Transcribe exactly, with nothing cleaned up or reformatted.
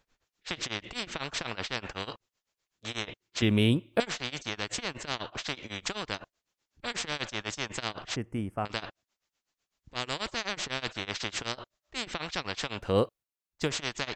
是指地方上的圣徒，也指明二十一节的建造是宇宙的，二十二节的建造是地方的。保罗在二十二节是说，地方上的圣徒，就是在